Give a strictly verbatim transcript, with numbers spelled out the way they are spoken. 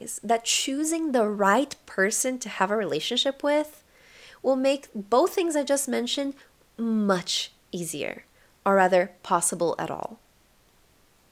that choosing the right person to have a relationship with will make both things I just mentioned much easier, or rather possible at all.